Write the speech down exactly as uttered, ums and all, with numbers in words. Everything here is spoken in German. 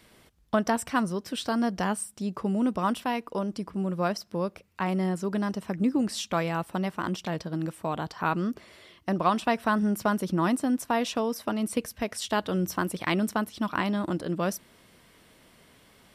Und das kam so zustande, dass die Kommune Braunschweig und die Kommune Wolfsburg eine sogenannte Vergnügungssteuer von der Veranstalterin gefordert haben. In Braunschweig fanden zwanzig neunzehn zwei Shows von den Sixpacks statt und zwanzig einundzwanzig noch eine und in Wolfsburg